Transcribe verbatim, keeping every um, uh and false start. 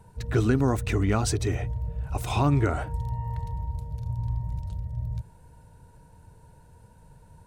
the glimmer of curiosity, of hunger.